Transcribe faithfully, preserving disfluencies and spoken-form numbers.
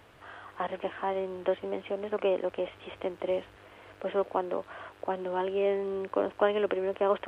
a reflejar en dos dimensiones lo que lo que existe en tres. Por eso cuando cuando alguien conozco a alguien, lo primero que hago es